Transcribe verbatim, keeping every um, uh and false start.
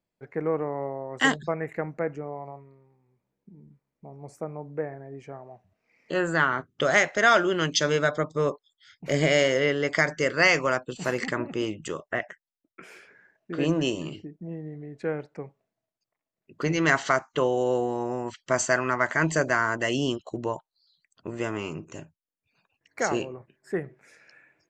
perché loro se Eh, non fanno il campeggio non, non- non stanno bene, diciamo. esatto, eh, però lui non c'aveva proprio eh, le carte in regola per fare il campeggio, eh. I Quindi, requisiti minimi, certo. quindi mi ha fatto passare una vacanza da, da incubo, ovviamente. Sì. Cavolo, sì.